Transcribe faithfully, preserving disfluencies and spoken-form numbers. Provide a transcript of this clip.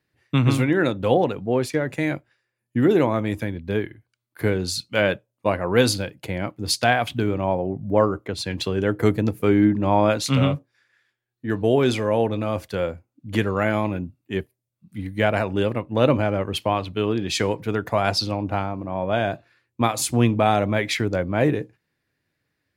Because mm-hmm. when you're an adult at Boy Scout camp, you really don't have anything to do. Because at like a resident camp, the staff's doing all the work, essentially. They're cooking the food and all that stuff. Mm-hmm. Your boys are old enough to get around, and if you got to live, let them have that responsibility to show up to their classes on time and all that. Might swing by to make sure they made it.